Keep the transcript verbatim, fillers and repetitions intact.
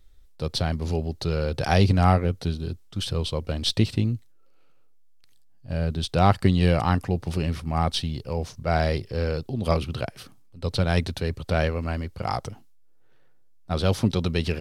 Dat zijn bijvoorbeeld uh, de eigenaren. Het, het toestel staat bij een stichting. Uh, dus daar kun je aankloppen voor informatie of bij uh, het onderhoudsbedrijf. Dat zijn eigenlijk de twee partijen waar wij mee praten. Nou, zelf vond ik dat een beetje